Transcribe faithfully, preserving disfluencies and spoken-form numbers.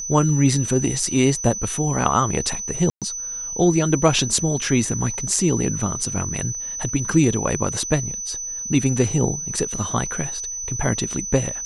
One reason for this is that before our army attacked the hills, all the underbrush and small trees that might conceal the advance of our men had been cleared away by the Spaniards, leaving the hill, except for the high crest, comparatively bare.